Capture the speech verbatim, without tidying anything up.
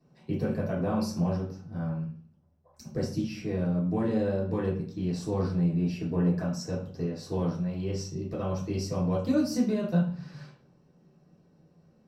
И только тогда он сможет э, постичь более, более такие сложные вещи, более концепты сложные. Если, потому что если он блокирует в себе это,